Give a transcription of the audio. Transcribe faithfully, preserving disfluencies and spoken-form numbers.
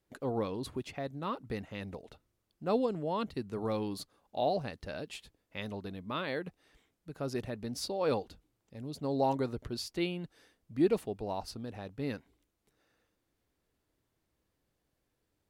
a rose which had not been handled. No one wanted the rose all had touched, handled and admired, because it had been soiled and was no longer the pristine, beautiful blossom it had been.